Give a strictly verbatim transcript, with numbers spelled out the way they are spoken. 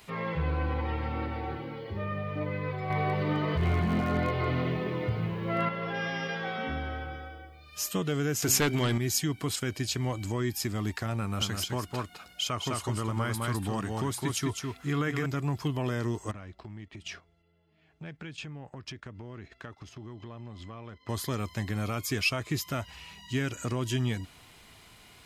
sto devedeset sedmu emisiju posvetit ćemo dvojici velikana našeg, našeg sporta, sporta, šahovskom, šahovskom velemajstoru Bori Kostiću, Kostiću i legendarnom fudbaleru Rajku Mitiću. Najprije ćemo o Čika Bori, kako su ga uglavnom zvale posleratne generacije šahista, jer rođen je